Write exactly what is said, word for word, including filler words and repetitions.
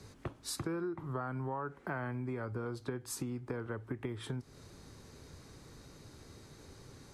Still, Vanwart and the others did see their reputations